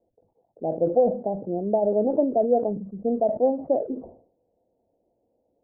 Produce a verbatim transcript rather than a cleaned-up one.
La propuesta, sin embargo, no contaría con suficiente apoyo y